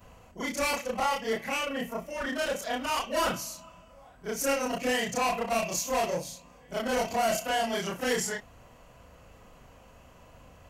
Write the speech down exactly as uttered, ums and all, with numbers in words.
We talked about the economy for forty minutes, and not once did Senator McCain talk about the struggles that middle-class families are facing.